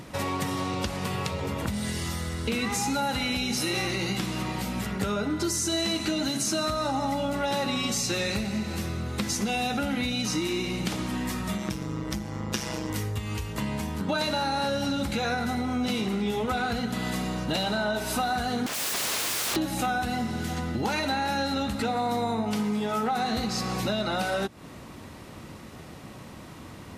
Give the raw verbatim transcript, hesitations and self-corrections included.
It's not easy going to say, cause it's already said. It's never easy. When I look in your eyes, then I find, find. When I look on your eyes, then I